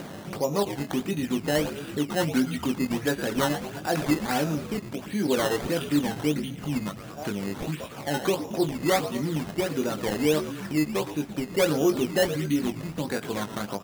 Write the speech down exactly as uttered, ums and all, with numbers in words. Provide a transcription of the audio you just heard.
Trois morts du côté des otages et trente-deux du côté des assaillants, Alger a annoncé poursuivre la recherche d'éventuelles victimes. Selon les chiffres encore provisoires du ministère de l'Intérieur, les forces spéciales ont au total libéré six cent quatre-vingt-cinq enfants.